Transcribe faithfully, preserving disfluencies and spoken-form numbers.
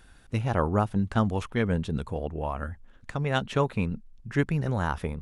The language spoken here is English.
They had a rough and tumble scrimmage in the cold water, coming out choking, dripping and laughing.